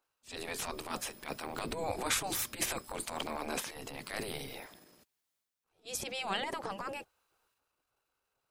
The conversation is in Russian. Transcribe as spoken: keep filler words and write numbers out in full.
В тысяча девятьсот двадцать пятом году вошел в список культурного наследия Кореи. 이십이 원래도 관광객